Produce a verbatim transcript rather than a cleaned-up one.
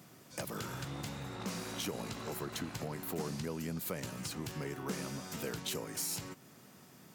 ever. Join over two point four million fans who've made Ram their choice.